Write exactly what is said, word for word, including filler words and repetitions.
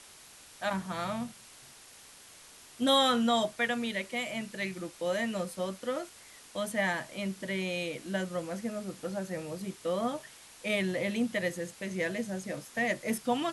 Ajá. No, no, pero mira que entre el grupo de nosotros, o sea, entre las bromas que nosotros hacemos y todo, el, el interés especial es hacia usted. Es como